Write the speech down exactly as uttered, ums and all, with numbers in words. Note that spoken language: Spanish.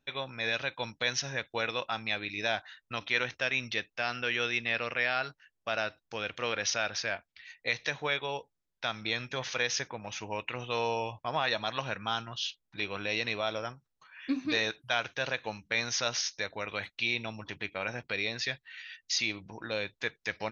juego me dé recompensas de acuerdo a mi habilidad. No quiero estar inyectando yo dinero real para poder progresar. O sea, este juego también te ofrece como sus otros dos, vamos a llamarlos hermanos, League of Legends y Valorant, Ujú. de darte recompensas de acuerdo a skin o multiplicadores de experiencia. Si bu- lo- te, te pones